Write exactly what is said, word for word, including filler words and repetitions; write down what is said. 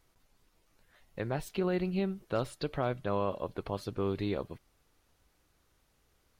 Emasculating him thus deprived Noah of the possibility of a